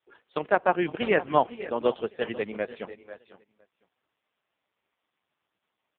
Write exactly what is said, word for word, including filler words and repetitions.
sont apparus brièvement dans d'autres séries d'animation.